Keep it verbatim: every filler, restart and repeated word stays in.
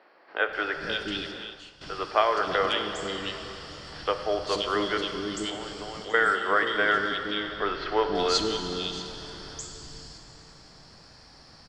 After the catch, there's a powder coating. Stuff holds up real good. Wear is right there where the swivel is.